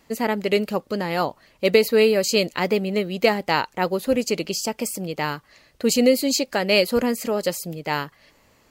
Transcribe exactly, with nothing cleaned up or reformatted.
사람들은 격분하여 에베소의 여신 아데미는 위대하다라고 소리 지르기 시작했습니다. 도시는 순식간에 소란스러워졌습니다.